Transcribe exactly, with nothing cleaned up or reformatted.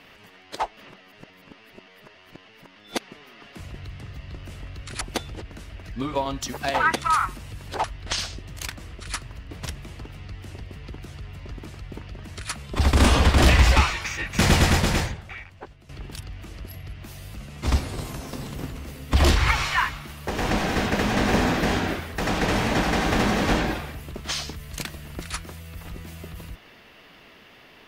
Move on to A.